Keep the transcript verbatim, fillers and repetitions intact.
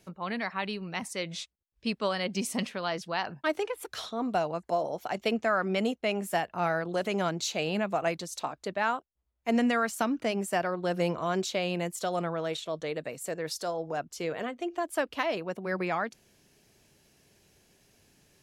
component, or how do you message people in a decentralized web? I think it's a combo of both. I think there are many things that are living on chain of what I just talked about. And then there are some things that are living on chain and still in a relational database. So there's still Web two. And I think that's okay with where we are.